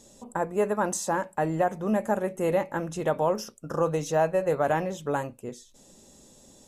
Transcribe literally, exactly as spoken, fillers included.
Havia d'avançar al llarg d'una carretera amb giravolts rodejada de baranes blanques.